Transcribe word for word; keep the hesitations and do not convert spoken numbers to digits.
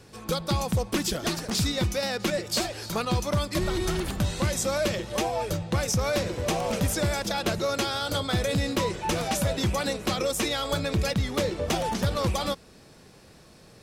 Daughter of a preacher, she a bad bitch. Man over on kita. Why so eh? Why so eh? It's a child that go now on my raining day. Steady running Parosi and when them clear the way. Yellow banner.